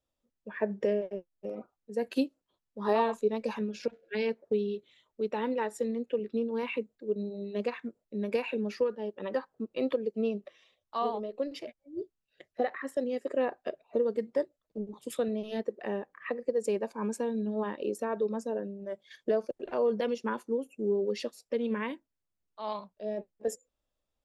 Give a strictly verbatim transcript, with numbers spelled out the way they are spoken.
وحد ذكي، وهيعرف ينجح المشروع معاك وي... ويتعامل على أساس إن انتوا الاتنين واحد، والنجاح النجاح المشروع ده هيبقى نجاحكم انتوا الاتنين، وإن اه. ما يكونش أناني. فلا، حاسة إن هي فكرة حلوة جدا، وخصوصا إن هي تبقى حاجة كده زي دفعة، مثلا إن هو يساعده مثلا لو في الأول ده مش معاه فلوس و- والشخص التاني معاه. اه. آه، بس